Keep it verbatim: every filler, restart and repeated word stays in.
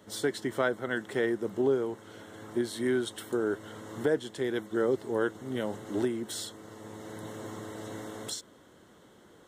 sixty-five hundred K, the blue, is used for vegetative growth, or, you know, leaves.